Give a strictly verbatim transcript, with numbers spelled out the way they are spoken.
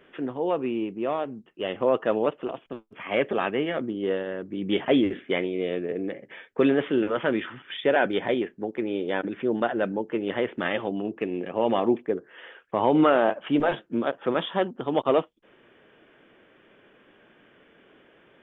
ان هو بي بيقعد يعني هو كممثل اصلا في حياته العاديه بي بي بيهيس يعني إن كل الناس اللي مثلا بيشوفوه في الشارع بيهيس، ممكن يعمل فيهم مقلب، ممكن يهيس معاهم، ممكن هو معروف كده. فهم في مش... م- في مشهد هم خلاص.